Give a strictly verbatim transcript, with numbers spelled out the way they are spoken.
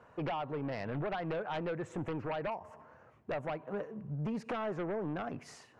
a godly man. And what I know, I noticed some things right off. Of like, these guys are really nice.